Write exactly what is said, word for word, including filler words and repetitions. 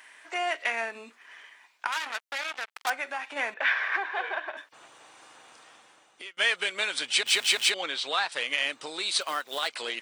it, and I'm afraid to plug it back in. It may have been minutes of Joe is laughing, and police aren't likely